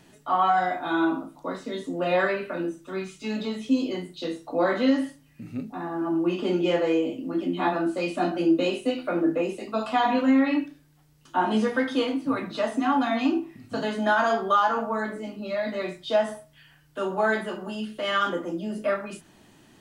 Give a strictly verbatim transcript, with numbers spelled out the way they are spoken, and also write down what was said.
are, um, of course, here's Larry from the Three Stooges. He is just gorgeous. Mm-hmm. Um, we can give a, we can have him say something basic from the basic vocabulary. Um, these are for kids who are just now learning. So there's not a lot of words in here. There's just the words that we found that they use every